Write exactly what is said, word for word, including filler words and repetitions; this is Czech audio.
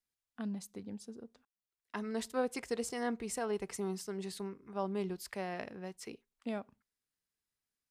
A nestydím se za to. A množstvo vecí, které ste nám písali, tak si myslím, že sú veľmi ľudské veci. Jo.